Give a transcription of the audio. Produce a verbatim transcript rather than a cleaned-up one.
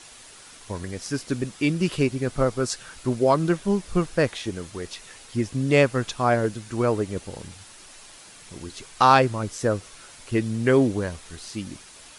forming a system and indicating a purpose, the wonderful perfection of which he is never tired of dwelling upon, but which I myself can nowhere perceive.